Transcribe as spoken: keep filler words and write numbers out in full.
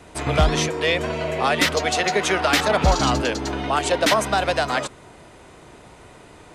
Kullandı şimdi. Ali topu içeri kaçırdı. Aynı taraf Horn aldı. Manşet defans Merve'den.